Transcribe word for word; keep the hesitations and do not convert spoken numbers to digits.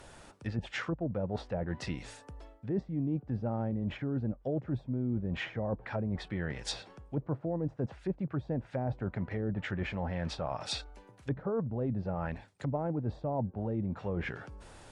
is its triple bevel staggered teeth. This unique design ensures an ultra-smooth and sharp cutting experience, with performance that's fifty percent faster compared to traditional hand saws. The curved blade design, combined with a saw blade enclosure,